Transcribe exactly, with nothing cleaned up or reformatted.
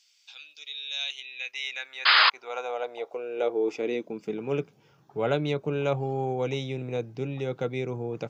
الحمد لله الذي لم يتخذ ولدا ولم يكن له شريك في الملك ولم يكن له ولي من الذل وكبيره